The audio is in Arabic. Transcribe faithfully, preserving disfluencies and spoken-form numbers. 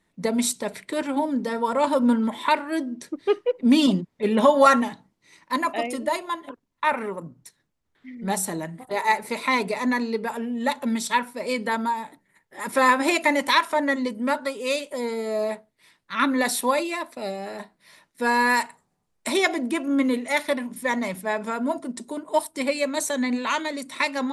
ده مش تفكيرهم، ده وراهم المحرض. مين اللي هو انا؟ انا كنت ايوه. دايما المحرض. مثلا في في حاجة أنا اللي بقى لا مش عارفة إيه ده ما. فهي كانت عارفة أن اللي دماغي إيه آه عاملة شوية ف فهي بتجيب من الآخر. فأنا ف- فممكن تكون أختي هي مثلا اللي عملت حاجة